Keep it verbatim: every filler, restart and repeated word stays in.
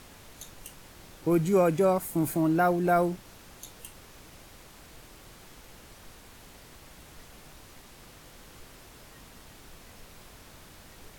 Ojú ọjọ́ funfun láúláú.